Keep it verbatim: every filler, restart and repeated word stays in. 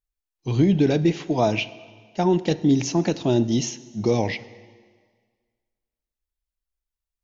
Rue de l'Abbé Fourage, quarante-quatre mille cent quatre-vingt-dix Gorges